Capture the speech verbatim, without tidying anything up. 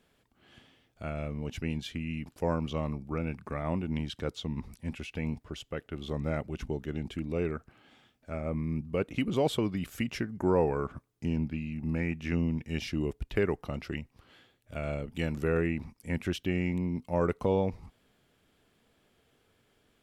um, which means he farms on rented ground, and he's got some interesting perspectives on that, which we'll get into later. Um, but he was also the featured grower in the May-June issue of Potato Country. Uh, again, very interesting article.